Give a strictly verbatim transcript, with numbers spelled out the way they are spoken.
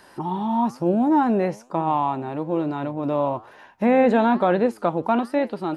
ああ、そうなんですか。なるほど、なるほど。へえ、じゃあなんかあれですか、他の生徒さん、